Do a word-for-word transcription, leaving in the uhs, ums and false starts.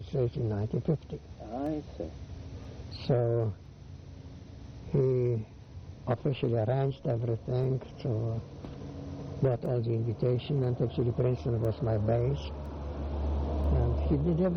eighteen ninety, fifty. I see. So he officially arranged everything, so got all the invitation, and actually Princeton was my base, and he did everything.